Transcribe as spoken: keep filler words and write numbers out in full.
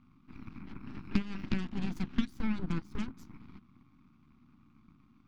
Uh, uh, it is a personal investment.